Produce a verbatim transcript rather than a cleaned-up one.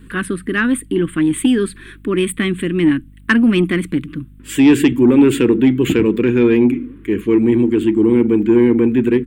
casos graves y los fallecidos por esta enfermedad, argumenta el experto. Sigue circulando el serotipo cero tres de dengue, que fue el mismo que circuló en el veintidós y en el veintitrés,